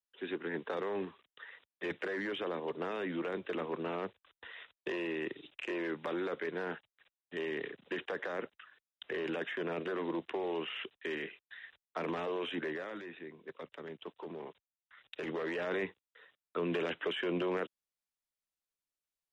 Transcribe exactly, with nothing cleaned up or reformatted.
que se presentaron eh, previos a la jornada y durante la jornada, eh, que vale la pena eh, destacar eh, el accionar de los grupos eh, armados ilegales en departamentos como el Guaviare, donde la explosión de un